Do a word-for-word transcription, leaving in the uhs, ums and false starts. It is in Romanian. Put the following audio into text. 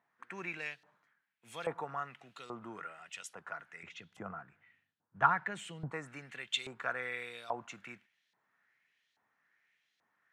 lecturile, vă recomand cu căldură această carte, Excepționalii. Dacă sunteți dintre cei care au citit